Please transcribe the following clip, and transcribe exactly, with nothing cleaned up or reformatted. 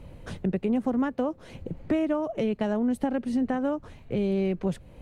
en pequeño formato, pero eh, cada uno está representado eh, pues